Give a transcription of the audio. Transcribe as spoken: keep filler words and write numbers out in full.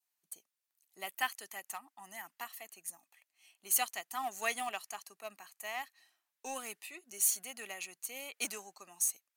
La tarte tatin en est un parfait exemple. Les sœurs Tatin, en voyant leur tarte aux pommes par terre, auraient pu décider de la jeter et de recommencer.